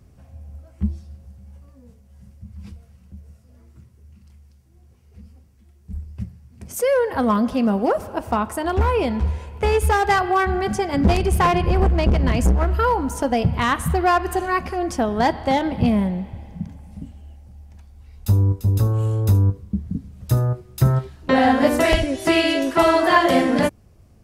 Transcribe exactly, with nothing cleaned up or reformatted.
Soon along came a wolf, a fox, and a lion. They saw that warm mitten and they decided it would make a nice warm home, so they asked the rabbits and raccoon to let them in. Well, it's pretty cold out in the